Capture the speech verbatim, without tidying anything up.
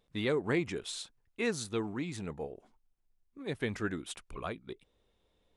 The outrageous is the reasonable, if introduced politely.